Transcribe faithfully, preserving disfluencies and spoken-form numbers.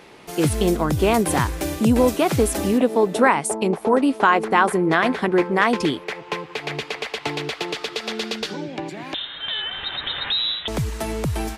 is in organza. You will get this beautiful dress in forty-five thousand nine hundred ninety dollars.